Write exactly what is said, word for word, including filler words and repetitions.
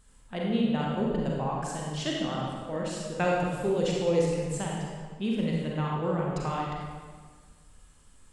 I need not open the box, and should not, of course, without the foolish boy's consent, even if the knot were untied.